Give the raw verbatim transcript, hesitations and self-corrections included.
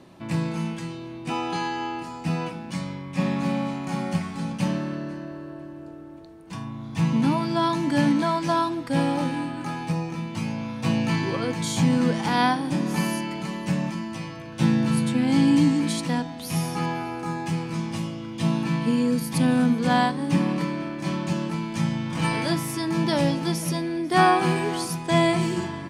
No longer, no longer what you ask. Strange steps, heels turn black. The cinders, the cinders, they